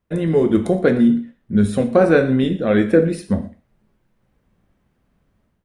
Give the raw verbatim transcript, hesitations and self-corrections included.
Les animaux de compagnie ne sont pas admis dans l'établissement.